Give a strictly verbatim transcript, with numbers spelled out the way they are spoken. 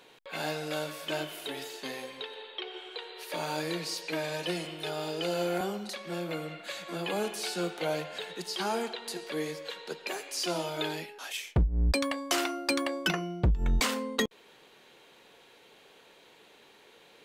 I love everything. Fire spreading all around my room. My world's so bright, it's hard to breathe, but that's alright. Hush.